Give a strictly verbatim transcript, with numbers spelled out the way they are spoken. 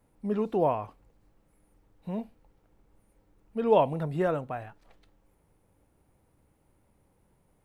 ไม่รู้ตัวหึไม่รู้หรอมึงทำเหี้ยลงไปอ่ะ